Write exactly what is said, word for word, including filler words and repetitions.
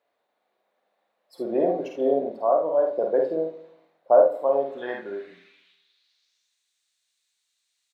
Zudem bestehen im Talbereich der Bäche kalkfreie Kleeböden.